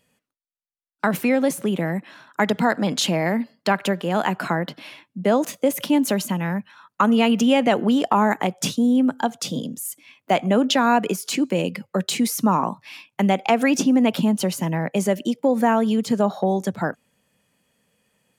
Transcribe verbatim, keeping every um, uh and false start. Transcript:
Our fearless leader, our department chair, Doctor Gail Eckhart, built this cancer center on the idea that we are a team of teams, that no job is too big or too small, and that every team in the cancer center is of equal value to the whole department.